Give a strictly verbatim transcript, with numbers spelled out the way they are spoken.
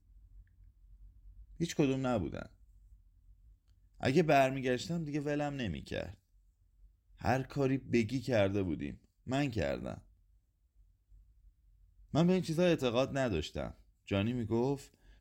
هیچ کدوم نبودن. اگه برمیگشتم دیگه ولم نمیکرد. هر کاری بگی کرده بودیم. من کردم. من به این چیزا اعتقاد نداشتم. جانی میگفت